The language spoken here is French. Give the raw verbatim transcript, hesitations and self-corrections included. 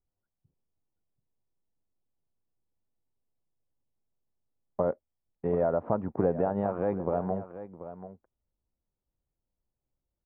Ouais. Et à la fin, du coup, la dernière règle vraiment,